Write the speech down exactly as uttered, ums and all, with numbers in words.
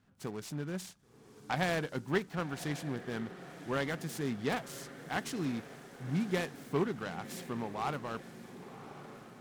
to listen to this. I had a great conversation with them where I got to say, yes, actually, we get photographs from a lot of our